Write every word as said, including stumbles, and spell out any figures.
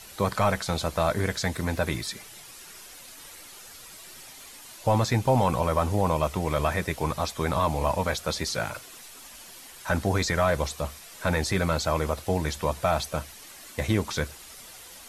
tuhatkahdeksansataayhdeksänkymmentäviisi. Huomasin pomon olevan huonolla tuulella heti kun astuin aamulla ovesta sisään. Hän puhisi raivosta, hänen silmänsä olivat pullistua päästä, ja hiukset,